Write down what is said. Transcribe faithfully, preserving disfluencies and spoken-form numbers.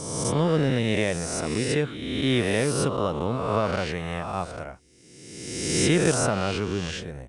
но на нереальных событиях и являются плодом воображения автора. Все персонажи вымышлены.